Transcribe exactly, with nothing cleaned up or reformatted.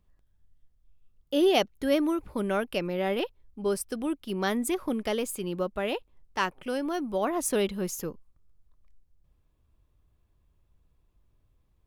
এই এপটোৱে মোৰ ফোনৰ কেমেৰাৰে বস্তুবোৰ কিমান যে সোনকালে চিনিব পাৰে তাক লৈ মই বৰ আচৰিত হৈছোঁ।